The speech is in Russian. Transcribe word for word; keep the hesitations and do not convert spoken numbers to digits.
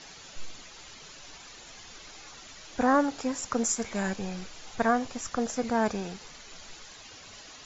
пранки с канцелярией пранки с канцелярией